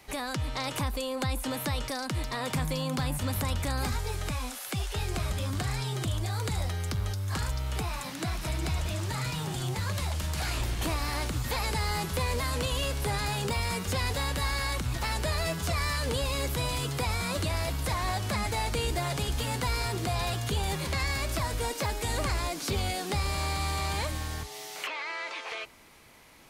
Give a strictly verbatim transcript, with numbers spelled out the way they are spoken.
あ、カフェインはイスも最高。あ、カフェインはイスも最高。食べて好きなで前に飲む。おってまたなで前に飲む。風の棚みたいなチャダダアブチャミュージックでやったパダディダディキバンレキュー。あ、ちょくちょく始め